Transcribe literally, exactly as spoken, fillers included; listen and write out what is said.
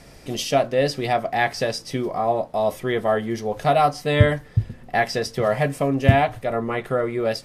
You can shut this. We have access to all, all three of our usual cutouts there. Access to our headphone jack. Got our micro U S